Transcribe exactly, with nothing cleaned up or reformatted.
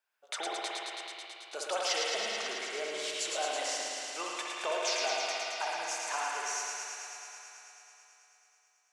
Tod. Das deutsche Unglück wäre nicht zu ermessen, wird Deutschland eines Tages